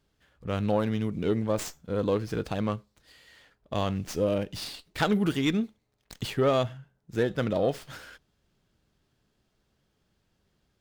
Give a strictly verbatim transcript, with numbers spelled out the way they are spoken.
oder neun Minuten irgendwas äh, läuft jetzt der Timer. Und äh, ich kann gut reden. Ich höre selten damit auf.